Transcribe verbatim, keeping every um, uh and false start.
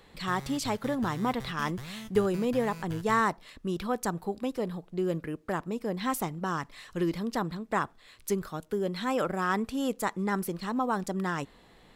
ค้าที่ใช้เครื่องหมายมาตรฐานโดยไม่ได้รับอนุญาตมีโทษจำคุกไม่เกินหกเดือนหรือปรับไม่เกิน ห้าแสน บาทหรือทั้งจำทั้งปรับจึงขอเตือนให้ร้านที่จะนำสินค้ามาวางจำหน่าย